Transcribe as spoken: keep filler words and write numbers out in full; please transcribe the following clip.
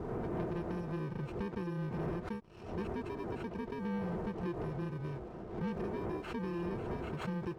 Mi trabajo se trata de un artículo verde. Mi trabajo se ve, se siente